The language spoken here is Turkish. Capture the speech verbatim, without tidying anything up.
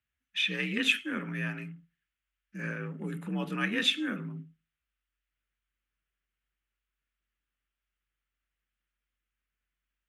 Hı Şeye hı. geçmiyor mu yani? Ee, uyku moduna geçmiyor mu?